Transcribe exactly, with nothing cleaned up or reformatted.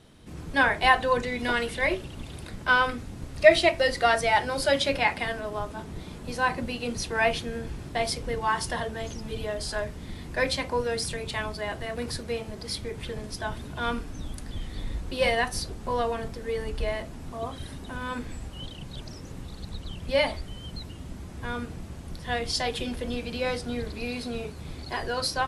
No, Outdoor Dude ninety-three. Um, go check those guys out, and also check out Canada Lover. He's like a big inspiration, basically why I started making videos, so go check all those three channels out. Their links will be in the description and stuff. Um, but yeah, that's all I wanted to really get off. Um, yeah. Um, so stay tuned for new videos, new reviews, new outdoor stuff.